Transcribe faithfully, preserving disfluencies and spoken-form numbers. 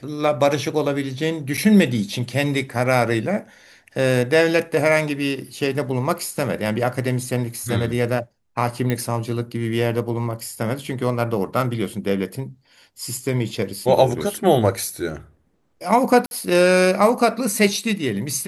barışık olabileceğini düşünmediği için kendi kararıyla e, devlet de herhangi bir şeyde bulunmak istemedi. Yani bir akademisyenlik istemedi Hmm. ya da hakimlik, savcılık gibi bir yerde bulunmak istemedi. Çünkü onlar da oradan biliyorsun devletin sistemi O içerisinde avukat oluyorsun. mı olmak istiyor? Avukat e, avukatlığı seçti diyelim.